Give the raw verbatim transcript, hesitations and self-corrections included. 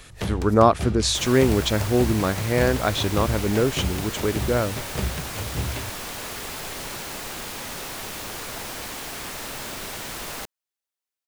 If it were not for this string which I hold in my hand, I should not have a notion of which way to go.